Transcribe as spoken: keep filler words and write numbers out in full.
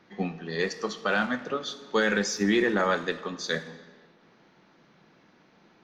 cumple estos parámetros puede recibir el aval del Consejo.